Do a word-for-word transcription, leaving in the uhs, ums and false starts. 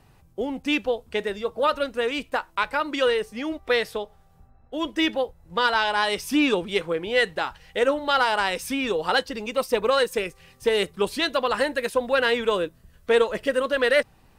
Un tipo que te dio cuatro entrevistas a cambio de ni un peso. Un tipo malagradecido, viejo de mierda. Eres un malagradecido. Ojalá el Chiringuito ese brother se, se... Lo siento por la gente que son buenas ahí, brother. Pero es que te no te mereces.